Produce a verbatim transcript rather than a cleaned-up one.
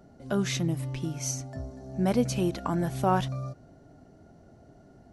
ocean of peace. Meditate on the thought